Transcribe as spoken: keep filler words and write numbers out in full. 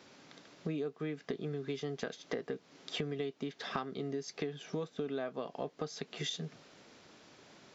We agree with the immigration judge that the cumulative harm in this case rose to the level of persecution.